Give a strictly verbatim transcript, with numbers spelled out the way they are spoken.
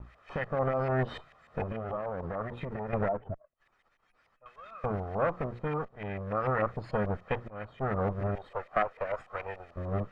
check on others, and do it all on barbecue daily dot com. Hello, welcome to another episode of Pitmaster and Old News Podcast. My name is Luke